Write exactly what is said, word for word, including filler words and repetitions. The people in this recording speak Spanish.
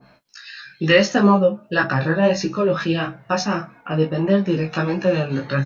De este modo, la carrera de Psicología pasa a depender directamente del Rector.